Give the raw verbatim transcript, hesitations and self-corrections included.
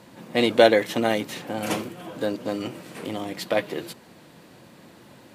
any better tonight um, than, than you know I expected.